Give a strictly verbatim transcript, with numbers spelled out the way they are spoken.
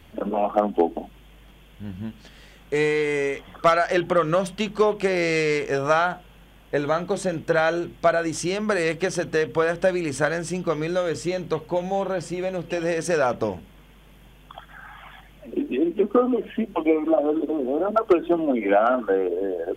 vamos a bajar un poco. Uh-huh. eh, para el pronóstico que da el Banco Central para diciembre es que se te pueda estabilizar en cinco mil novecientos. ¿Cómo reciben ustedes ese dato? Yo creo que sí, porque la, era una presión muy grande.